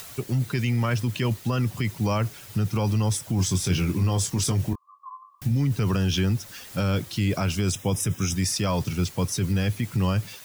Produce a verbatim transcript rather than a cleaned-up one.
um bocadinho mais do que é o plano curricular natural do nosso curso, ou seja, o nosso curso é um curso muito abrangente, uh, que às vezes pode ser prejudicial, outras vezes pode ser benéfico, não é?